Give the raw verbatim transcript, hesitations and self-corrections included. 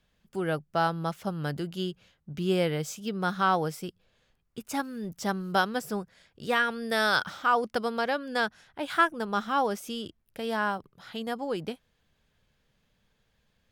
ꯄꯨꯔꯛꯄ ꯃꯐꯝ ꯑꯗꯨꯒꯤ ꯕꯤꯌꯔ ꯑꯁꯤꯒꯤ ꯃꯍꯥꯎ ꯑꯁꯤ ꯏꯆꯝ ꯆꯝꯕ ꯑꯃꯁꯨꯡ ꯌꯥꯝꯅ ꯍꯥꯎꯇꯕ ꯃꯔꯝꯅ ꯑꯩꯍꯥꯛꯅ ꯃꯍꯥꯎ ꯑꯁꯤ ꯀꯌꯥ ꯍꯩꯅꯕ ꯑꯣꯏꯗꯦ ꯫